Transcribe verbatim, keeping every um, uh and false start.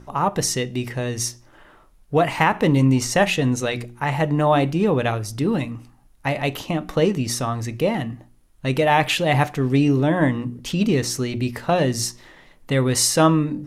opposite, because what happened in these sessions, like, I had no idea what I was doing. I, I can't play these songs again. Like, it actually, I have to relearn tediously because there was some